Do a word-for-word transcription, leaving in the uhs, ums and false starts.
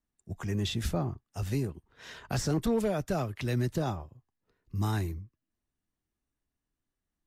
וכלי נשיפה, אוויר, הסנטור והאתר, כלי מתאר, מים.